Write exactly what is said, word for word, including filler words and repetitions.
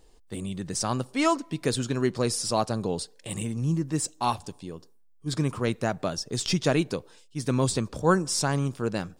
They needed this on the field because who's going to replace Zlatan goals? And they needed this off the field. Who's going to create that buzz? It's Chicharito. He's the most important signing for them.